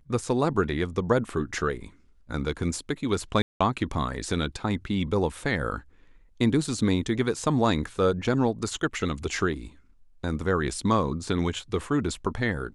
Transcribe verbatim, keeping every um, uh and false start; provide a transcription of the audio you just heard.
the celebrity of the breadfruit tree, and the conspicuous place it occupies in a Taipei bill of fare, induces me to give at some length a general description of the tree, and the various modes in which the fruit is prepared.